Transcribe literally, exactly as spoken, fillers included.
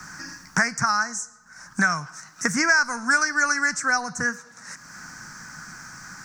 Pay tithes? No. If you have a really, really rich relative